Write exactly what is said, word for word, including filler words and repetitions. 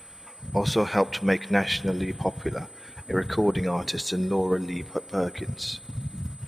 Also helped make nationally popular a recording artist in Laura Lee Perkins.